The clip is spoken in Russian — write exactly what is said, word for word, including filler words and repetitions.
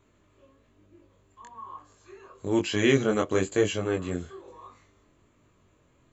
лучшие игры на плейстейшен один